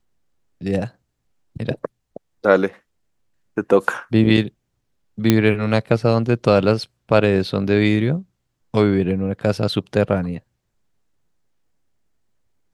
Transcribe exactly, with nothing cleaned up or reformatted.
Ya, mira. Dale, te toca. Vivir, vivir en una casa donde todas las paredes son de vidrio o vivir en una casa subterránea.